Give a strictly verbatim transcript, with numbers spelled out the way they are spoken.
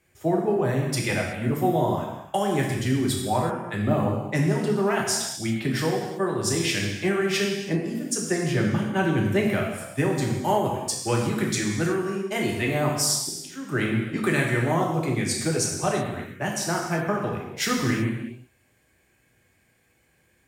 Affordable way to get a beautiful lawn. All you have to do is water and mow, and they'll do the rest. Weed control, fertilization, aeration, and even some things you might not even think of. They'll do all of it, while you could do literally anything else. With TruGreen, you can have your lawn looking as good as a putting green. That's not hyperbole. TruGreen